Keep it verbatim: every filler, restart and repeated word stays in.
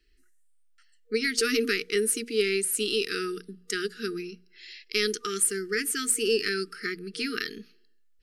We are joined by N C P A C E O Doug Hoey and also Red Cell C E O Craig McEwen.